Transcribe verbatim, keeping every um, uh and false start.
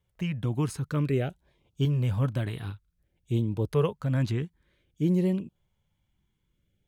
ᱞᱟᱹᱠᱛᱤ ᱰᱚᱜᱚᱨ ᱥᱟᱠᱟᱢ ᱨᱮᱭᱟᱜ ᱤᱧ ᱱᱮᱦᱚᱨ ᱫᱟᱲᱮᱭᱟᱜᱼᱟ ᱾ ᱤᱧ ᱵᱚᱛᱚᱨᱚᱜ ᱠᱟᱱᱟ ᱡᱮ ᱤᱧᱨᱮᱱ